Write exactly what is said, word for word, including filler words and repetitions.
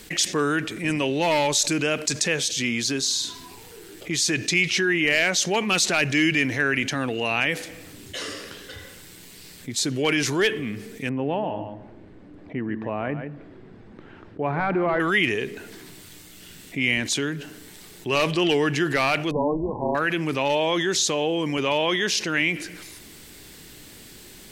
expert in the law stood up to test Jesus. He said, "Teacher," he asked, "what must I do to inherit eternal life?" He said, "What is written in the law?" He replied. "Well, how do I read it?" He answered, "Love the Lord your God with all your heart and with all your soul and with all your strength,